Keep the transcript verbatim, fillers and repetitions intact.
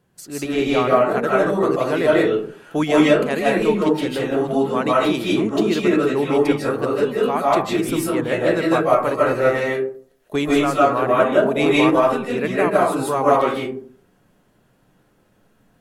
இடையேயான கடலோர பகுதிகளில் புயல் கரையை நோக்கி செல்லும் போது மணிக்கு நூற்றி இருபது கிலோமீட்டர் வேகத்தில் காற்று வீசும் என எதிர்பார்க்கப்படுகிறது. குயின்ஸ்லாந்து மாநிலம் ஒரே மாதத்தில் இரண்டாவது சூறாவளி